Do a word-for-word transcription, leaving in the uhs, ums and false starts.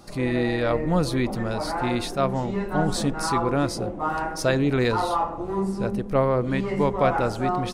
Que algumas vítimas que estavam com o cinto de segurança saíram ilesos, certo? E provavelmente boa parte das vítimas